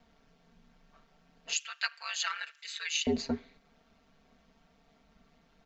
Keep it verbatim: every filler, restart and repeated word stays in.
Что такое жанр песочница?